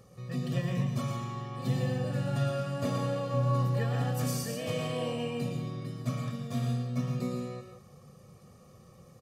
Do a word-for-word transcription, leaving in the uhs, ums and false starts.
Again, you've got to see